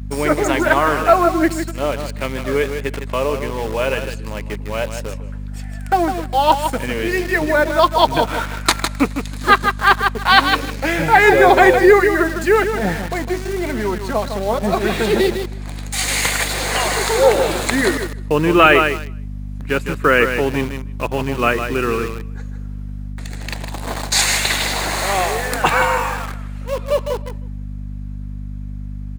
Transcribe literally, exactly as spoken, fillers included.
The wind was like gnarly. No, just come and do it, hit the puddle, get a little wet. I just didn't like getting wet, so. That was awesome. Anyways. You didn't get wet at all. No. I had no idea what you were doing. Wait, this isn't gonna be what Josh wants. Oh, dude. Whole new light. Justin Frey holding a whole new light, literally. Oh.